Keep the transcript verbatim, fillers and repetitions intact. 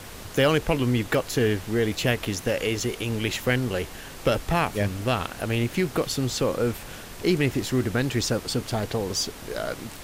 The only problem you've got to really check is that is it English friendly. But apart yeah. from that, I mean, if you've got some sort of, even if it's rudimentary sub subtitles, uh,